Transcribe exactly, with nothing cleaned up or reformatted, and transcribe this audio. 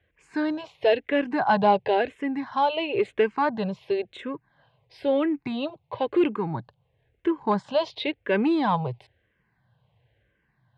سٲنِس سرکردٕ اداکار سٕنٛدِ حالٕے استعفا دنہٕ سۭتۍ چھُ سون ٹیم کھۄکھُر گوٚمُت تہٕ حوصلس چھےٚ کمی آمٕژ۔